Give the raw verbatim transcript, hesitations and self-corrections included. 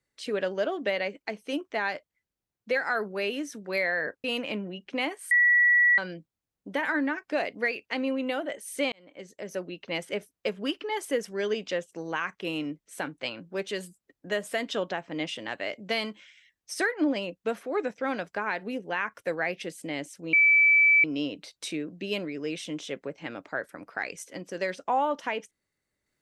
to it a little bit, I, I think that there are ways where pain and weakness um, that are not good, right? I mean, we know that sin is, is a weakness. If if weakness is really just lacking something, which is the essential definition of it, then certainly before the throne of God, we lack the righteousness we need to be in relationship with him apart from Christ. And so there's all types